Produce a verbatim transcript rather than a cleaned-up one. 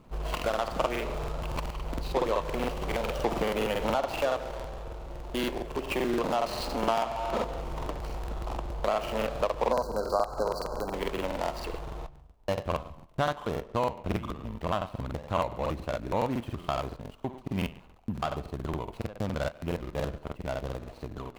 garażowi swój optymizm związków Ujedinionych Nacji i upuścił nas na właśnie do ponowne zahtjev Ujedinjenih nacija. Eto, tako je to prigodnim glasom rekao Boris Abilović u Saveznoj skupštini dvadeset drugog septembra hiljadu devetsto devedeset druge.